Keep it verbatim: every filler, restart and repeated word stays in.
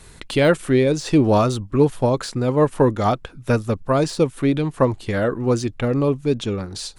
Carefree as he was, Blue Fox never forgot that the price of freedom from care was eternal vigilance.